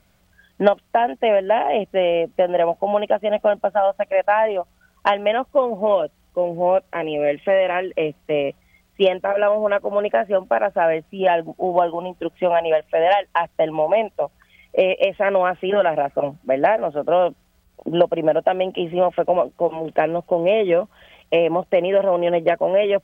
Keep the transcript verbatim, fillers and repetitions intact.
No obstante, ¿verdad? Este, tendremos comunicaciones con el pasado secretario, al menos con J O T, con J O T a nivel federal, este, si entablamos una comunicación para saber si algo, hubo alguna instrucción a nivel federal. Hasta el momento, eh, esa no ha sido la razón, ¿verdad? Nosotros lo primero también que hicimos fue como, comunicarnos con ellos, eh, hemos tenido reuniones ya con ellos